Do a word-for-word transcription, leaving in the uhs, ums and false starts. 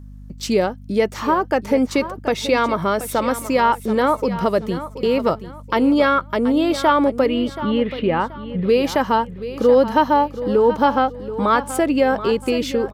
यथा कथञ्चित् पश्यामः समस्या न उद्भवति एव अन्या अन्येषामुपरि ईर्ष्या द्वेषः क्रोधः लोभः मात्सर्य एतेषु